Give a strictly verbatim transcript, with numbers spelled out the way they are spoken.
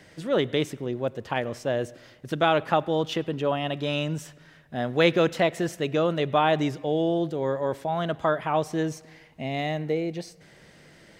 It's really basically what the title says. It's about a couple, Chip and Joanna Gaines, in Waco, Texas. They go and they buy these old or, or falling apart houses, and they just